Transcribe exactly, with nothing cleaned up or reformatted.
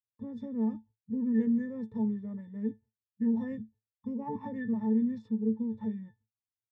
सरासनस्रा बड'लेण्डनि राजथावनि जानायलाय बेवहाय गोबां हारि माहारिनि सुबुंफोर थायो।